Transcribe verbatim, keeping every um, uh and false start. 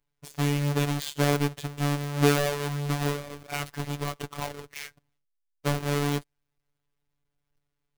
thing that he started to do well and more of after he got to college. Don't worry.